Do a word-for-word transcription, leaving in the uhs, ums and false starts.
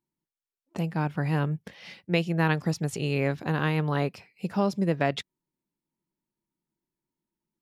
Thank God for him making that on Christmas Eve. And I am like, he calls me the veg